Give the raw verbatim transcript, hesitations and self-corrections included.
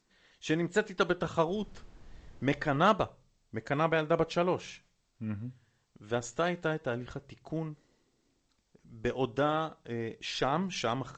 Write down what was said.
שנמצאת איתה בתחרות, מקנה בה, מקנה בילדה בת שלוש, mm-hmm. ועשתה איתה את תהליך התיקון, בעודה אה, שם, שם